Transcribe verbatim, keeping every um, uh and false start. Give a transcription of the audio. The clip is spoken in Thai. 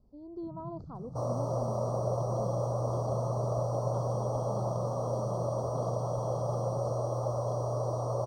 นี่ดีมากเลยค่ะลูกค้า